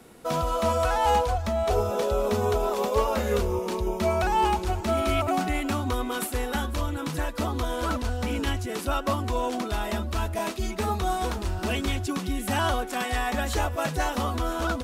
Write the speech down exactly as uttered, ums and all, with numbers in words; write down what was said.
Inachezwa bongo Ulaya mpaka Kigoma, wenye chuki zao tayari washapata homa.